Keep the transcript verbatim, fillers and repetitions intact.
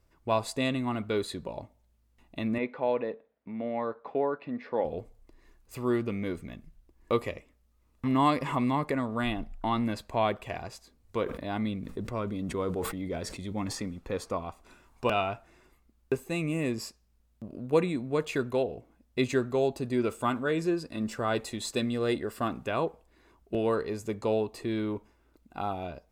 while standing on a Bosu ball, and they called it more core control through the movement. Okay, I'm not I'm not going to rant on this podcast, but I mean, it'd probably be enjoyable for you guys because you want to see me pissed off. But uh, the thing is, what do you? What's your goal? Is your goal to do the front raises and try to stimulate your front delt? Or is the goal to uh,